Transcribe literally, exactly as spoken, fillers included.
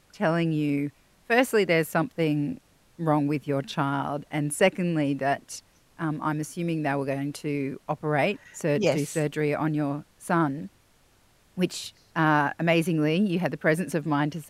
telling you, firstly, there's something wrong with your child, and secondly, that um, I'm assuming they were going to operate, sur- yes. do surgery on your son, which uh, amazingly, you had the presence of mind to